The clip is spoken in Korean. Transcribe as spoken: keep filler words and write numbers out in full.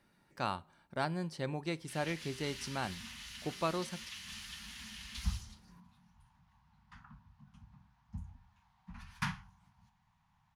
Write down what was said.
라는 제목의 기사를 게재했지만 곧바로 삭제